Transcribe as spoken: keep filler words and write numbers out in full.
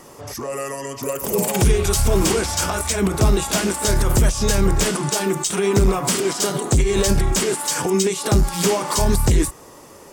Jedes von Wish, als käme dann nicht eine Filter Fashion, mit der du deine Tränen erwischst, da du elendig bist und nicht an Dior kommst, ist